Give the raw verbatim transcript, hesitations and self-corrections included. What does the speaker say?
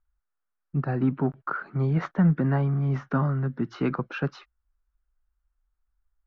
"Dalibóg, nie jestem bynajmniej zdolny być jego przeciw."